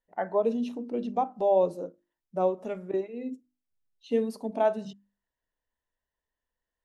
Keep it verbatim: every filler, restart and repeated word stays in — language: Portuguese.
Agora a gente comprou de babosa. Da outra vez, tínhamos comprado de